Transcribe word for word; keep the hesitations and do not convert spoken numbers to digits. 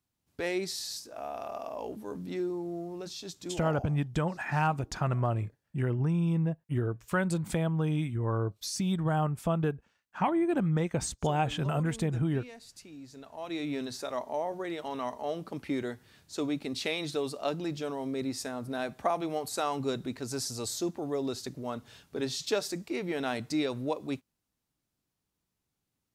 base uh, overview. Let's just do startup, all. And you don't have a ton of money. You're lean, your friends and family, your seed round funded. How are you going to make a splash so and understand who you're... V S Ts and the audio units that are already on our own computer so we can change those ugly General MIDI sounds. Now, it probably won't sound good because this is a super realistic one, but it's just to give you an idea of what we